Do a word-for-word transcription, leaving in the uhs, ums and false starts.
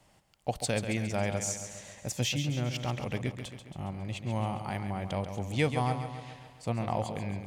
auch zu erwähnen sei, dass es verschiedene Standorte gibt. Ähm, nicht nur einmal dort, wo wir waren, sondern auch in